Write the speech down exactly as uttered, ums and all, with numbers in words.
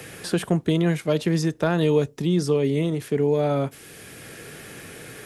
Seus companions vai te visitar, né? Ou a Triss, ou a Yennefer, ou a...